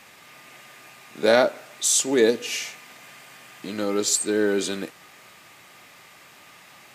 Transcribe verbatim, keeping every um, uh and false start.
That switch, you notice there is an